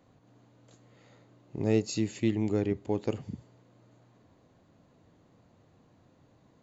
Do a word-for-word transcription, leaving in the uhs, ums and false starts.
найти фильм гарри поттер